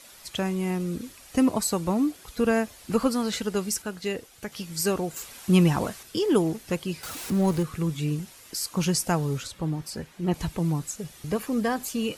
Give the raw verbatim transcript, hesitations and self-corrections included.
tym osobom, które wychodzą ze środowiska, gdzie takich wzorów nie miały. Ilu takich młodych ludzi skorzystało już z pomocy, metapomocy? Do fundacji